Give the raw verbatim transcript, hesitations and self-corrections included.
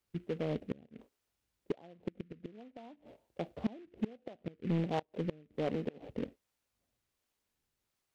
nicht gewählt werden. Die einzige Bedingung war, dass kein Tier doppelt in den Rat gewählt werden durfte.